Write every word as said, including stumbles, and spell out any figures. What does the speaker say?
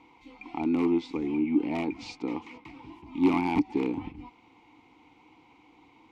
I noticed like when you add stuff, you don't have to